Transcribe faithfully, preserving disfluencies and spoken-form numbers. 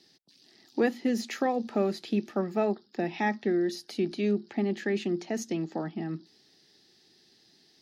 With his troll post he provoked the hackers to do penetration testing for him.